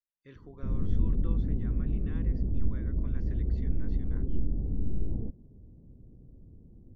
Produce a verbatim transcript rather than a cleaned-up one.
El jugador zurdo se llama Linares y juega con la selección nacional.